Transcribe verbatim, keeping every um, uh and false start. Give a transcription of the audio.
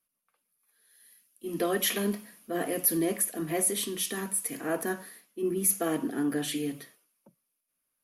In Deutschland war er zunächst am Hessischen Staatstheater in Wiesbaden engagiert.